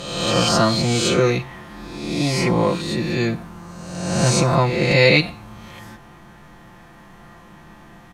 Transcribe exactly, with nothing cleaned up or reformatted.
something is really easy work to do, nothing complicated.